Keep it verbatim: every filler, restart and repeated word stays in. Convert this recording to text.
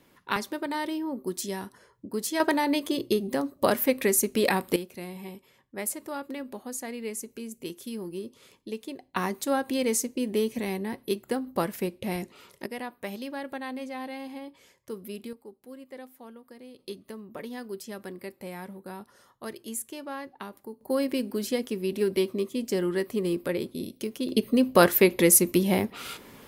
आज मैं बना रही हूँ गुजिया। गुजिया बनाने की एकदम परफेक्ट रेसिपी आप देख रहे हैं। वैसे तो आपने बहुत सारी रेसिपीज़ देखी होगी, लेकिन आज जो आप ये रेसिपी देख रहे हैं ना, एकदम परफेक्ट है। अगर आप पहली बार बनाने जा रहे हैं तो वीडियो को पूरी तरह फॉलो करें, एकदम बढ़िया गुजिया बनकर तैयार होगा। और इसके बाद आपको कोई भी गुजिया की वीडियो देखने की ज़रूरत ही नहीं पड़ेगी, क्योंकि इतनी परफेक्ट रेसिपी है।